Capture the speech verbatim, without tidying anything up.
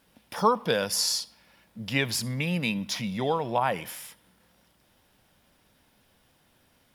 Purpose gives meaning to your life